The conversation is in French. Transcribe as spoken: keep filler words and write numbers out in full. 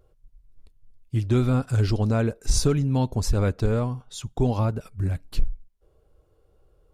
Il devint un journal solidement conservateur sous Conrad Black.